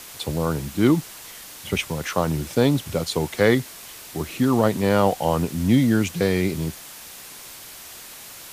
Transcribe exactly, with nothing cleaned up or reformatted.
to learn and do, especially when I try new things, but that's okay. We're here right now on New Year's Day, and if